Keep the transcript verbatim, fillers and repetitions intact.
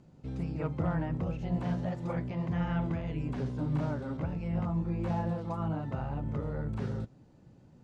See you burning, pushing out, that's working, I'm ready for some murder. I get hungry, I just wanna buy a burger.